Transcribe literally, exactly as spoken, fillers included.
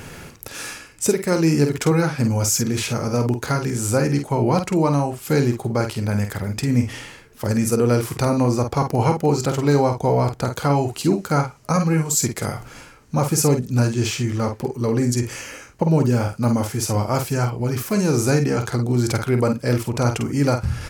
Serikali ya Victoria imewasilisha adhabu kali zaidi kwa watu wanaofeli kubaki ndani ya karantini. Faini za dola elfu tano za papo hapo zitatolewa kwa watakao kiuka amri husika. Maafisa na jeshi la, la ulinzi pamoja na maafisa wa afya walifanya zaidi ya kaguzi takriban elfu tatu, ila